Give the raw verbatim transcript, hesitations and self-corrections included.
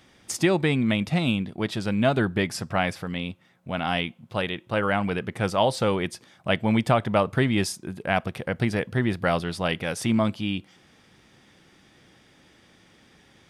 still being maintained, which is another big surprise for me when I played it, played around with it, because also it's like when we talked about previous applica- previous browsers like uh, SeaMonkey,